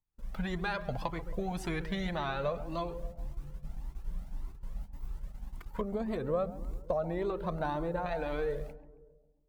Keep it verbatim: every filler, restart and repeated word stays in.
พอดีแม่ผมเข้าไปกู้ซื้อที่มาแล้วแล้วคุณก็เห็นว่าตอนนี้เราทำนาไม่ได้เลย